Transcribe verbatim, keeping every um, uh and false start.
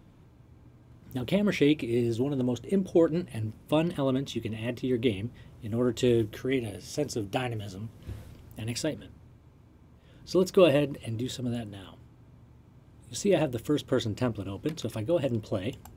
Now, Camera Shake is one of the most important and fun elements you can add to your game in order to create a sense of dynamism and excitement. So let's go ahead and do some of that now. You see I have the first person template open, so if I go ahead and play,